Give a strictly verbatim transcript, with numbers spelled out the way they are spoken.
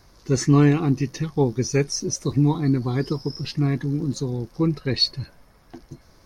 Das neue Antiterrorgesetz ist doch nur eine weitere Beschneidung unserer Grundrechte.